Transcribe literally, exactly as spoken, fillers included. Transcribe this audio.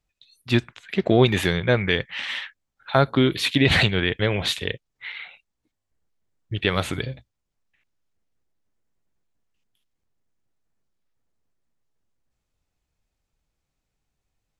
じゅっ結構多いんですよね。なんで、把握しきれないのでメモして見てますね。